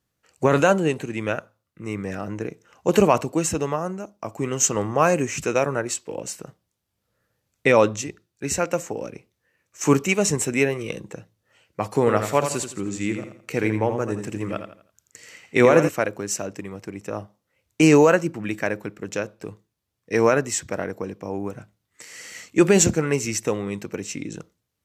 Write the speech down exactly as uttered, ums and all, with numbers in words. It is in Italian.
Guardando dentro di me, nei meandri, ho trovato questa domanda a cui non sono mai riuscito a dare una risposta. E oggi risalta fuori, furtiva senza dire niente, ma con una forza esplosiva che rimbomba dentro di me. È ora di fare quel salto di maturità. È ora di pubblicare quel progetto. È ora di superare quelle paure. Io penso che non esista un momento preciso.